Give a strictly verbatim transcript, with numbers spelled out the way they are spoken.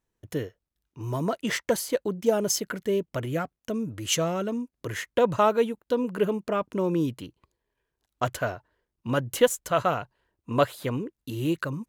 यत् मम इष्टस्य उद्यानस्य कृते पर्याप्तं विशालं पृष्ठभागयुक्तं गृहं प्राप्नोमि इति। अथ मध्यस्थः मह्यं एकं